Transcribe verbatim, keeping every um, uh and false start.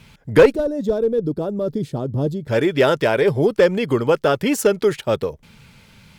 ગઈકાલે જ્યારે મેં દુકાનમાંથી શાકભાજી ખરીદ્યાં ત્યારે હું તેમની ગુણવત્તાથી સંતુષ્ટ હતો.